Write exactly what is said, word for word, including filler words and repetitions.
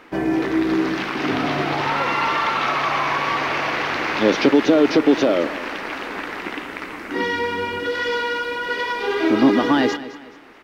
Yes, triple toe, triple toe. Well, not the highest.